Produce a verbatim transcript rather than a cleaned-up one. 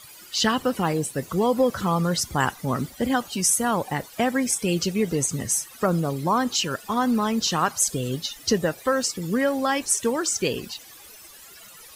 Shopify is the global commerce platform that helps you sell at every stage of your business, from the launch your online shop stage to the first real-life store stage.